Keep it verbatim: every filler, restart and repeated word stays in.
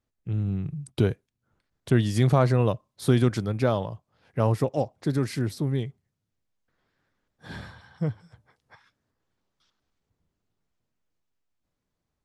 嗯，对，就是已经发生了，所以就只能这样了。然后说，哦，这就是宿命。